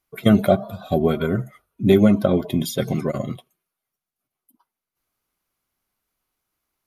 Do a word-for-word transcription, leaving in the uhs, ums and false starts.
European Cup, however, they went out in the second round.